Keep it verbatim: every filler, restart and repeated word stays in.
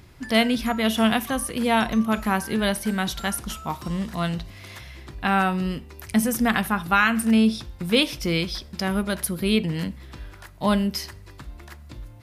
Denn ich habe ja schon öfters hier im Podcast über das Thema Stress gesprochen und ähm, es ist mir einfach wahnsinnig wichtig, darüber zu reden und